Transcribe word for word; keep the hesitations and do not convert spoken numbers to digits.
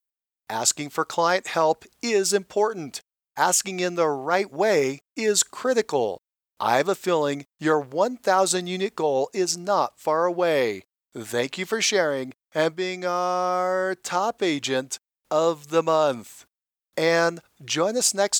Asking for client help is important. Asking in the right way is critical. I have a feeling your one thousand unit goal is not far away. Thank you for sharing and being our top agent of the month. And join us next